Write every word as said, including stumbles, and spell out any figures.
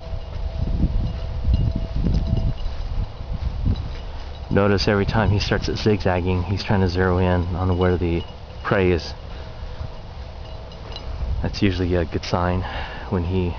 Notice every time he starts zigzagging, he's trying to zero in on where the prey is. That's usually a good sign when he